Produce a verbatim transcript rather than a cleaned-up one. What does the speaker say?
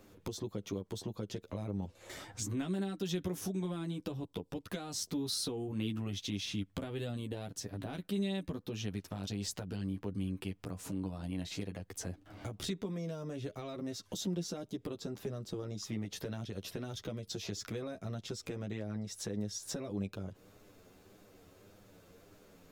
posluchačů a posluchaček Alarmo. Znamená to, že pro fungování tohoto podcastu jsou nejdůležitější pravidelní dárci a dárkyně, protože vytvářejí stabilní podmínky pro fungování naší redakce. A připomínáme, že Alarm je z osmdesát procent financovaný svými čtenáři a čtenářkami, což je skvělé a na české mediální scéně zcela unikátní.